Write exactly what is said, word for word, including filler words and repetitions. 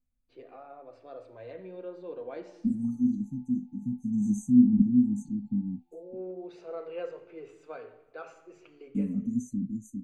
Okay, ah, was war das? Miami oder so? Oder Vice? Ja, ich hatte, ich hatte diese San Andreas auch. Oh, San Andreas auf P S zwei. Das ist Legende. Ja, das ist so, das ist so.